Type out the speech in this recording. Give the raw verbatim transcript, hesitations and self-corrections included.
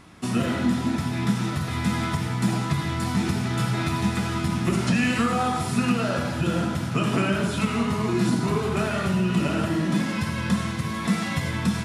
The teardrops he left, the pass through his book and land.